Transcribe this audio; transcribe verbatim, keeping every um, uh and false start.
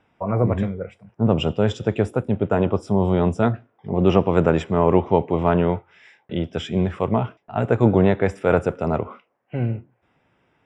No zobaczymy mhm. zresztą. No dobrze, to jeszcze takie ostatnie pytanie podsumowujące, bo dużo opowiadaliśmy o ruchu, o pływaniu i też innych formach, ale tak ogólnie jaka jest Twoja recepta na ruch? Hmm.